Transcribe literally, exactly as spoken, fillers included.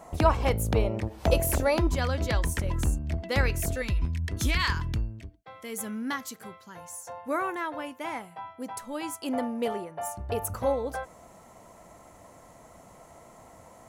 Your head spin. Extreme Jello Gel Sticks. They're extreme. Yeah! There's a magical place. We're on our way there with toys in the millions. It's called